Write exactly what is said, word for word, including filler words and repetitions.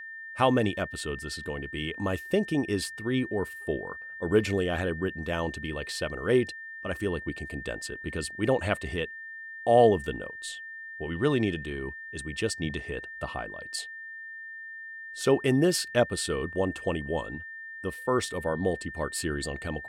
how many episodes this is going to be. My thinking is three or four. Originally, I had it written down to be like seven or eight, but I feel like we can condense it because we don't have to hit all of the notes. What we really need to do is we just need to hit the highlights. So in this episode, one twenty-one, the first of our multi-part series on chemical